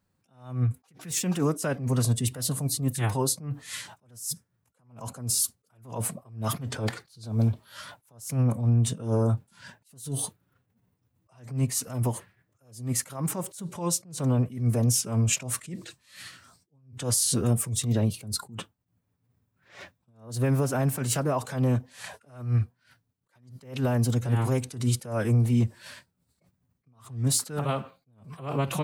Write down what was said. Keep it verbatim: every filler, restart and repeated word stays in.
Ähm, es gibt bestimmte Uhrzeiten, wo das natürlich besser funktioniert zu ja. posten. Aber das kann man auch ganz einfach auf, am Nachmittag zusammenfassen. Und äh, ich versuche halt nichts einfach, also nichts krampfhaft zu posten, sondern eben, wenn es ähm, Stoff gibt. Und das äh, funktioniert eigentlich ganz gut. Also wenn mir was einfällt, ich habe ja auch keine, ähm, keine Deadlines oder keine ja. Projekte, die ich da irgendwie machen müsste. Aber, ja. aber, aber